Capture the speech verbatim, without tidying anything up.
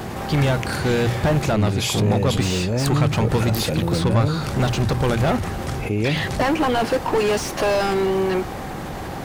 Takim jak pętla nawyku. Mogłabyś słuchaczom powiedzieć w kilku słowach, na czym to polega? Pętla nawyku jest um,